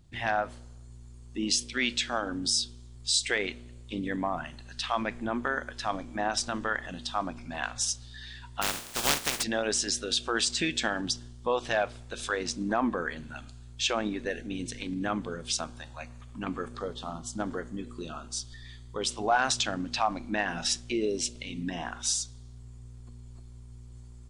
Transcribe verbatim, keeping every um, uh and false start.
have these three terms straight in your mind: atomic number, atomic mass number, and atomic mass. Um, the one thing to notice is those first two terms both have the phrase number in them, showing you that it means a number of something, like number of protons, number of nucleons. Whereas the last term, atomic mass, is a mass.